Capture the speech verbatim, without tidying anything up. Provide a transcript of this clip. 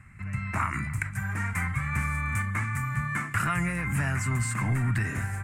Bam. Krange versus Rudel.